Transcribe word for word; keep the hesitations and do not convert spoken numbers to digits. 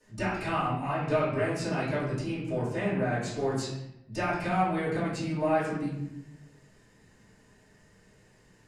Com. I'm Doug Branson. I cover the team for FanRag Sports dot com. We are coming to you live from the